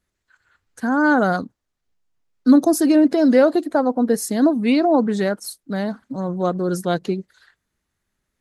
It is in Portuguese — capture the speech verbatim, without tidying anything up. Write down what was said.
Cara, não conseguiram entender o que que estava acontecendo, viram objetos, né, voadores lá que